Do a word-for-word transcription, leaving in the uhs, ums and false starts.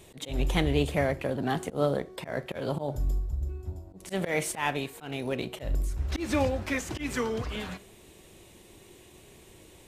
Jamie Kennedy character, the Matthew Lillard character, the whole... It's a very savvy, funny, witty kids. Kizu, kiss Kizu in...